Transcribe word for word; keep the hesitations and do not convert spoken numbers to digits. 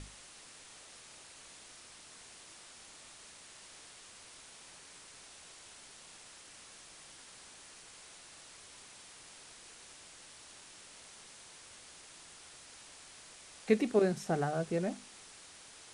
¿Qué tipo de ensalada tiene?